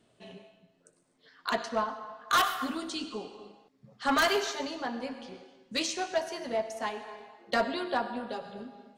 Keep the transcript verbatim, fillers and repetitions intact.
अथवा आप गुरुजी को हमारे शनि मंदिर की विश्व प्रसिद्ध वेबसाइट डब्ल्यू डब्ल्यू डब्ल्यू